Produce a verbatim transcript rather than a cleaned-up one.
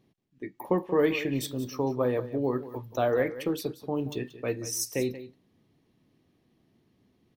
The corporation is controlled by a board of directors appointed by the state.